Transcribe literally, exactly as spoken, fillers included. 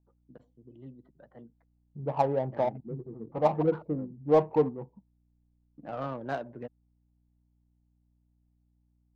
بس بالليل بتبقى تلج. دي حقيقة، انت يعني تروح بلبس الجواب كله. اه لا بجد